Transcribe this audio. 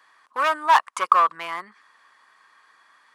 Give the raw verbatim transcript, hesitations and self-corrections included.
We're in luck, Dick, old man.